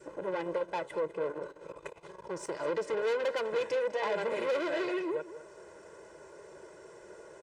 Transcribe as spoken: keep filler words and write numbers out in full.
ഒരു one day patch വർക്കേ ഉള്ളൂ. ഒരു സിനിമയും കൂടെ കംപ്ലീറ്റ് ചെയ്തിട്ടാണ്